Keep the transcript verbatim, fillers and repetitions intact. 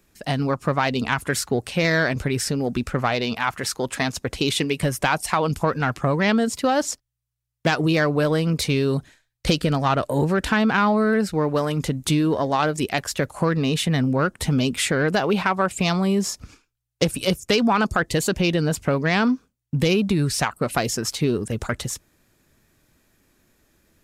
and we're providing after-school care, and pretty soon we'll be providing after-school transportation, because that's how important our program is to us, that we are willing to take in a lot of overtime hours. We're willing to do a lot of the extra coordination and work to make sure that we have our families. If if they want to participate in this program, they do sacrifices too. They participate.